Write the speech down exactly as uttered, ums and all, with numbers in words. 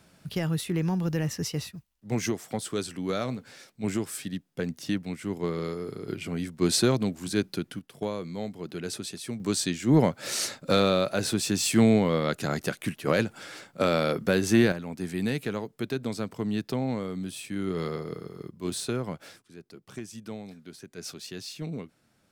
qui a reçu les membres de l'association. Bonjour Françoise Louarn, bonjour Philippe Panetier, bonjour euh, Jean-Yves Bosseur. Donc vous êtes tous trois membres de l'association Beau Séjour, euh, association euh, à caractère culturel euh, basée à Landévennec. Alors peut-être dans un premier temps, euh, Monsieur euh, Bosseur, vous êtes président donc, de cette association.